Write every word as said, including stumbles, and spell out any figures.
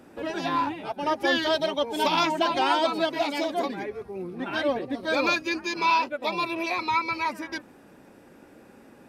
ଆପଣ ପଞ୍ଚାୟତର ଗୋପୀନାଥ ଗାଁ